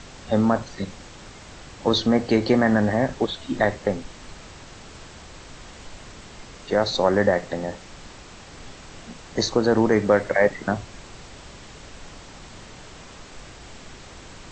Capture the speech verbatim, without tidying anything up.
हिम्मत से, उसमें के के मेनन है, उसकी एक्टिंग क्या सॉलिड एक्टिंग है। इसको ज़रूर एक बार ट्राई देना।